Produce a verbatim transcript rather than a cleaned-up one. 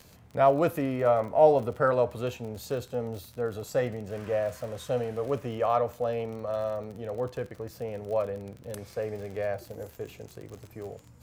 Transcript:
Now with the um, all of the parallel positioning systems, there's a savings in gas, I'm assuming, but with the auto flame, um, you know, we're typically seeing what in, in savings in gas and efficiency with the fuel?